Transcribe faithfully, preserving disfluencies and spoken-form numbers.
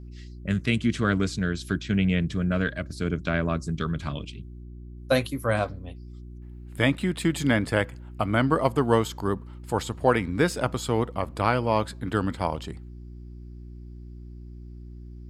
And thank you to our listeners for tuning in to another episode of Dialogues in Dermatology. Thank you for having me. Thank you to Genentech, a member of the Roast Group, for supporting this episode of Dialogues in Dermatology.